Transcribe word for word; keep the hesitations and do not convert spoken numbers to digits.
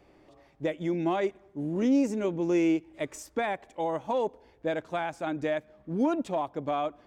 that you might reasonably expect or hope that a class on death would talk about